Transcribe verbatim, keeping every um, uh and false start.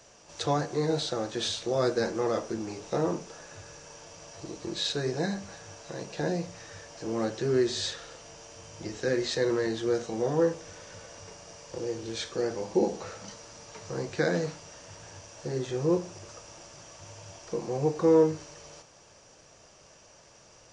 tight now, so I just slide that knot up with my thumb. You can see that. Okay, and what I do is your thirty centimeters worth of line, and then just grab a hook. Okay, there's your hook. Put my hook on.